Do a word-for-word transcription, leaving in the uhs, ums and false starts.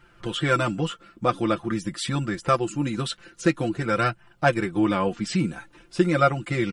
Posean ambos bajo la jurisdicción de Estados Unidos, se congelará, agregó la oficina. Señalaron que el